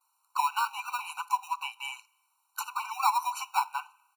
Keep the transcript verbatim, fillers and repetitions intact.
ก่อนหน้านี้ก็ต้องเห็นนะตัวปกติดีก็จะไม่รู้หรอกว่าเขาคิดแบบนั้น